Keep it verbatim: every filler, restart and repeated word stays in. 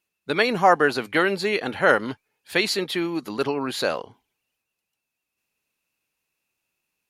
The main harbours of Guernsey and Herm face into the Little Roussel.